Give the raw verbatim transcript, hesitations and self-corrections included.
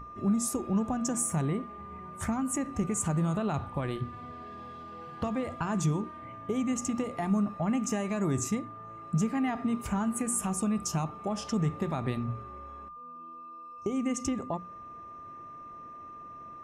উনিশশো উনপঞ্চাশ সালে ফ্রান্সের থেকে স্বাধীনতা লাভ করে। তবে আজও এই দেশটিতে এমন অনেক জায়গা রয়েছে যেখানে আপনি ফ্রান্সের শাসনের ছাপ স্পষ্ট দেখতে পাবেন। এই দেশটির